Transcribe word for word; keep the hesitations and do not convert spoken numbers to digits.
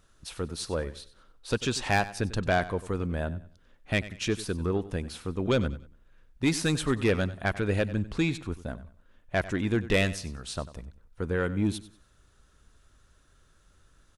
for the slaves, such as hats and tobacco for the men, handkerchiefs and little things for the women. These things were given after they had been pleased with them, after either dancing or something, for their amusement.